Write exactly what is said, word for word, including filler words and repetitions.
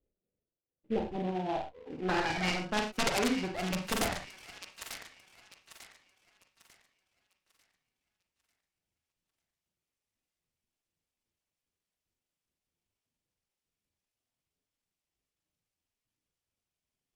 لا انا ما ما بنساش كتير قوي، ببقى مرتبه.